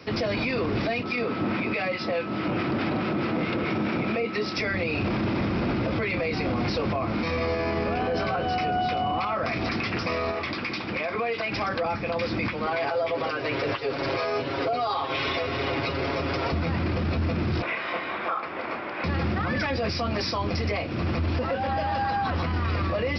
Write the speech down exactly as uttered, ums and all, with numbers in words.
To tell you, thank you. You guys have made this journey a pretty amazing one so far. There's a lot to do, so alright. Yeah, everybody thanks Hard Rock and all those people, and I, I love them and I thank them too. Oh. How many times have I sung this song today? What is